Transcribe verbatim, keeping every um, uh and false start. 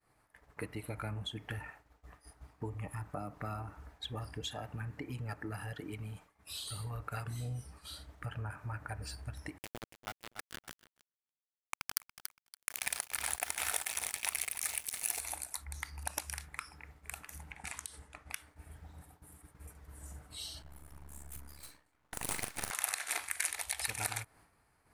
Ketika kamu sudah punya apa-apa, suatu saat nanti ingatlah hari ini bahwa kamu pernah makan seperti ini. Sekarang